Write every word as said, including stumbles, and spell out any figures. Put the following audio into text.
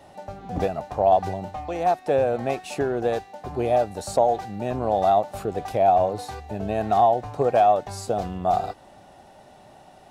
been a problem. We have to make sure that we have the salt and mineral out for the cows, and then I'll put out some uh,